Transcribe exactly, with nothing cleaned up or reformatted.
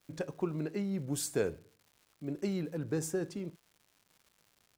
تأكل من أي بستان، من أي الألباسات